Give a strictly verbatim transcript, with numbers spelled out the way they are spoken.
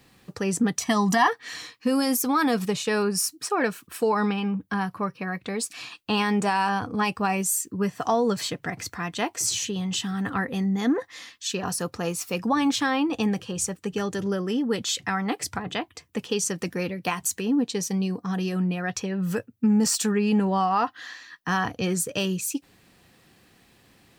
plays Matilda, who is one of the show's sort of four main uh, core characters. And uh, likewise, with all of Shipwreck's projects, she and Sean are in them. She also plays Fig Wineshine in The Case of the Gilded Lily, which our next project, The Case of the Greater Gatsby, which is a new audio narrative mystery noir, uh, is a sequel.